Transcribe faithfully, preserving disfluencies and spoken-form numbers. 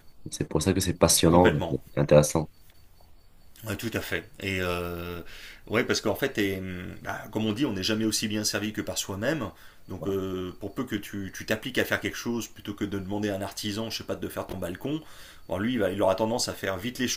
C'est pour ça que c'est passionnant complètement. et intéressant. Ouais, tout à fait. Et euh, ouais, parce qu'en fait, t'es- bah, comme on dit, on n'est jamais aussi bien servi que par soi-même. Donc, euh, pour peu que tu tu t'appliques à faire quelque chose, plutôt que de demander à un artisan, je sais pas, de faire ton balcon, bon, lui, il, va- il aura tendance à faire vite les